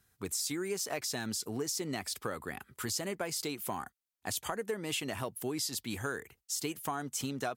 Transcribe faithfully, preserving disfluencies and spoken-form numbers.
with SiriusXM's Listen Next program, presented by State Farm. As part of their mission to help voices be heard, State Farm teamed up